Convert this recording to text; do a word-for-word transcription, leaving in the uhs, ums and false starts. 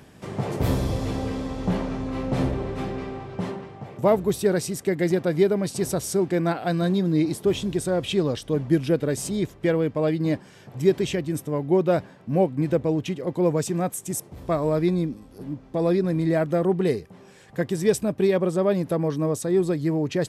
В августе российская газета «Ведомости» со ссылкой на анонимные источники сообщила, что бюджет России в первой половине две тысячи одиннадцатого года мог недополучить около восемнадцати с половиной миллиарда рублей. Как известно, при образовании Таможенного союза его участие